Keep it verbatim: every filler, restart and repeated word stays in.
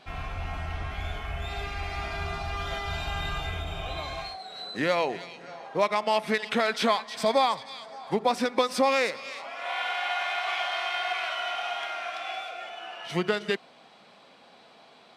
Yo, Ragamuffin Culture, ça va? Vous passez une bonne soirée? Je vous donne des...